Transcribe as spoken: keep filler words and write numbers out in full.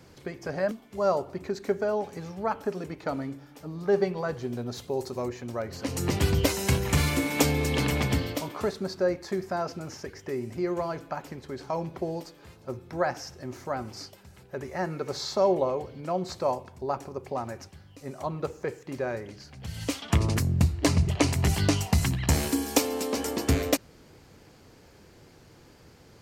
Speak to him? Well, because Cavill is rapidly becoming a living legend in the sport of ocean racing. On Christmas Day two thousand sixteen, he arrived back into his home port of Brest in France at the end of a solo, non-stop lap of the planet in under fifty days.